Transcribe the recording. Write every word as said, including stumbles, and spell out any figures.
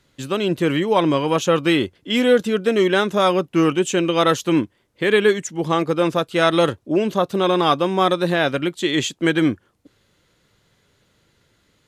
Bizden interview almagy başardy. İrer tirden öýlen sagat dörde çendi garaşdym. Her ele üç buhankadan satýarlar. Un satyn alan adam barada häzirlikçe eşitmedim.